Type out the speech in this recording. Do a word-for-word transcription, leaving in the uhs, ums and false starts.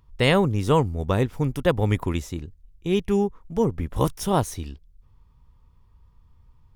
তেওঁ নিজৰ মোবাইল ফোনটোতে বমি কৰিছিল। এইটো বৰ বীভৎস আছিল।